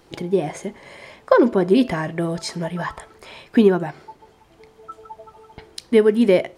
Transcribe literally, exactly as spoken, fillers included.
tre D S, con un po' di ritardo ci sono arrivata. Quindi vabbè, devo dire